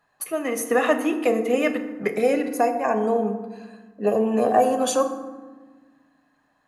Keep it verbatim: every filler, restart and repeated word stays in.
أصلًا السباحة دي كانت هي بت ب هي اللي بتساعدني على النوم، لإن أي نشاط